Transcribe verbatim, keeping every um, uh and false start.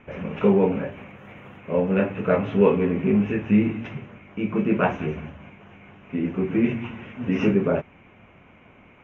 Mergo wong nek wong nek tukang suwuk ngene iki mesti diikuti pasien. Diikuti diikuti pasien.